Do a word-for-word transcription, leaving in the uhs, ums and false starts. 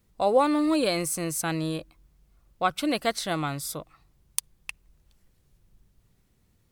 Ɔwɔ no ho yɛ nsensanee, wɔatwe ne kɛkyerɛma nso.